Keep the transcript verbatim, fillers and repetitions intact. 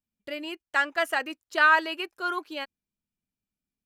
ट्रेनींत तांकां सादी च्या लेगीत करूंक येना.